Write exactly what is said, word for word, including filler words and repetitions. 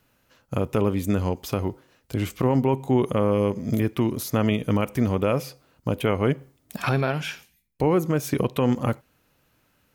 televízneho obsahu. Takže v prvom bloku je tu s nami Martin Hodás. Maťo, ahoj. Ahoj, Maroš. Povedzme si o tom, ak